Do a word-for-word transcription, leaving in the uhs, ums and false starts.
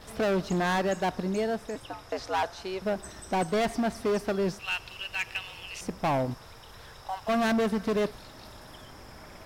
extraordinária da primeira sessão legislativa da décima sexta legislatura da Câmara Municipal. Compõe a mesa diretora